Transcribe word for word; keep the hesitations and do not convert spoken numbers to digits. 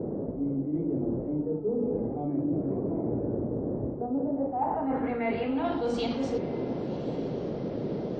Vamos a empezar con el primer himno, doscientos setenta.